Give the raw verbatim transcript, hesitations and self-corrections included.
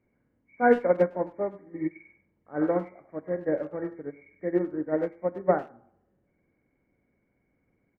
Sites on the confirmed list are launched for tender according to the schedule regardless for demand.